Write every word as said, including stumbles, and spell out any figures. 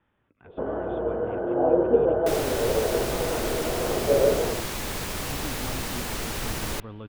as far as what they've been eating. Overlook